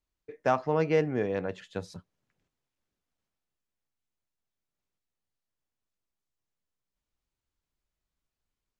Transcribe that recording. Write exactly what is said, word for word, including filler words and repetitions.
de aklıma gelmiyor yani açıkçası.